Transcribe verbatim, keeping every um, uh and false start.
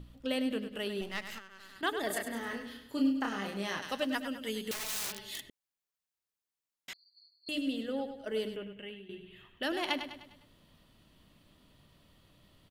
เล่นดนตรีนะคะนอกเหนือจากนั้นคุณต่ายเนี่ยก็เป็นนักดนตรีด้วยที่มีลูกเรียนดนตรีแล้วใน